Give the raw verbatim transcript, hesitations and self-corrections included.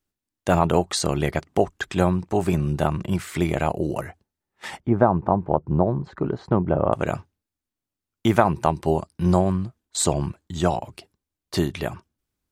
Den hade också legat bortglömd på vinden i flera år, i väntan på att någon skulle snubbla över den. I väntan på någon som jag, tydligen.